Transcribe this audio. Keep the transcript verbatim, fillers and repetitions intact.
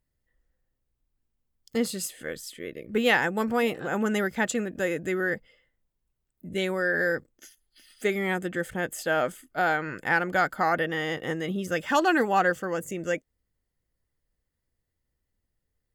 It's just frustrating. But yeah, at one point yeah. when they were catching the, they, they were, they were figuring out the drift net stuff. Um, Adam got caught in it, and then he's like held underwater for what seems like